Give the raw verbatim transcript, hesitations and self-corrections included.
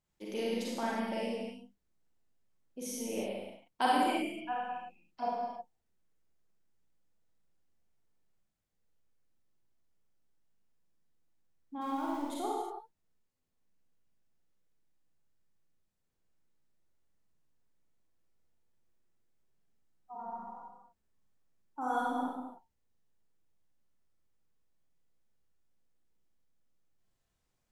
देती होगी छुपाने का ही, इसलिए। अभी दे- अब हाँ हाँ पूछो। हाँ